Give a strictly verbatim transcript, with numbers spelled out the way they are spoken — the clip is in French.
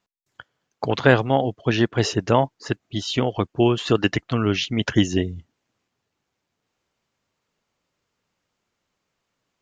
Contrairement aux projets précédents, cette mission repose sur des technologies maîtrisées.